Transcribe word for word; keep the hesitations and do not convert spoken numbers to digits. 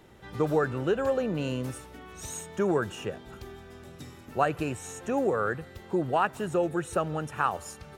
The word literally means stewardship. Like a steward who watches over someone's house,